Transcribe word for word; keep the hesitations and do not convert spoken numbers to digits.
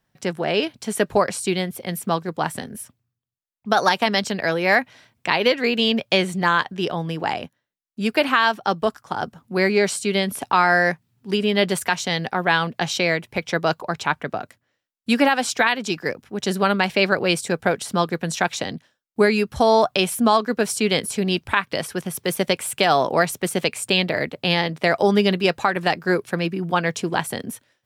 way to support students in small group lessons. But like I mentioned earlier, guided reading is not the only way. You could have a book club where your students are leading a discussion around a shared picture book or chapter book. You could have a strategy group, which is one of my favorite ways to approach small group instruction, where you pull a small group of students who need practice with a specific skill or a specific standard, and they're only going to be a part of that group for maybe one or two lessons.